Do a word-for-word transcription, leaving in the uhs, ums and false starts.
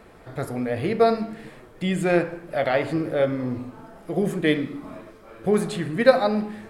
Personenerhebern. Diese erreichen, ähm, rufen den Positiven wieder an,